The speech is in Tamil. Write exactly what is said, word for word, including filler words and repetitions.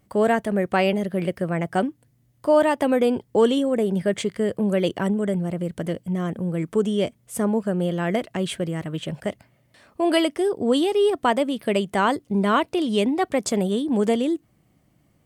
கோரா தமிழ் பயனர்களுக்கு வணக்கம். கோரா தமிழின் ஒலியோடை நிகழ்ச்சிக்கு உங்களை அன்புடன் வரவேற்பது நான் உங்கள் புதிய சமூக மேலாளர் ஐஸ்வர்யா ரவிசங்கர். உங்களுக்கு உயரிய பதவி கிடைத்தால் நாட்டில் எந்த பிரச்சனையை முதலில்